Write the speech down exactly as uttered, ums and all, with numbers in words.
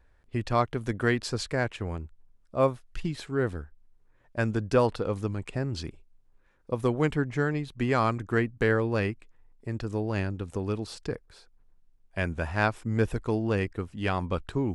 He talked of the Great Saskatchewan, of Peace River, and the delta of the Mackenzie, of the winter journeys beyond Great Bear Lake into the land of the Little Sticks, and the half-mythical lake of Yambatu.